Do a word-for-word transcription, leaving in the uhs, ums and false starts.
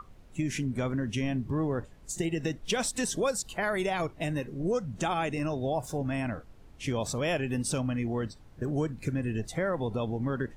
Governor Jan Brewer stated that justice was carried out and that Wood died in a lawful manner. She also added, in so many words, that Wood committed a terrible double murder